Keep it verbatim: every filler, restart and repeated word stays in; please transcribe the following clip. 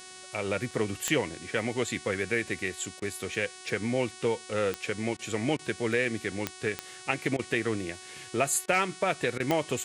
alla riproduzione, diciamo così. Poi vedrete che su questo c'è, c'è molto, eh, c'è mo- ci sono molte polemiche, molte, anche molta ironia. La stampa, terremoto